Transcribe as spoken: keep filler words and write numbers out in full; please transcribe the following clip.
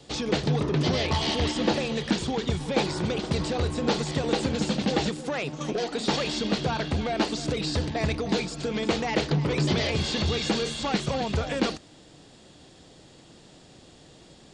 Should afford the brain, force some pain to contort your veins, make your gelatin of a skeleton to support your frame. Orchestration, methodical manifestation, panic awaits them in an attic or basement. Ancient bracelet, sight on the inner